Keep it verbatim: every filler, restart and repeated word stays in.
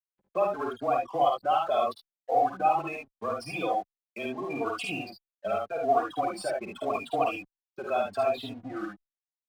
Thunderous Black Cross knockouts over Dominic Brazil and Rudy Ortiz, and on February twenty-second, twenty twenty, took on Tyson Fury.